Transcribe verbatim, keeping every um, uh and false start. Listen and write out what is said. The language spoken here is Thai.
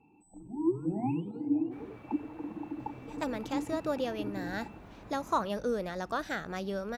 แต่มันแค่เสื้อตัวเดียวเองนะแล้วของอย่างอื่นนะเราก็หามาเยอะ